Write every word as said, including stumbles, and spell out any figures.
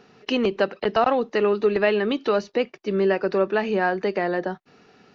Kinnitab, et arutelul tuli välja mitu aspekti, millega tuleb lähiajal tegeleda.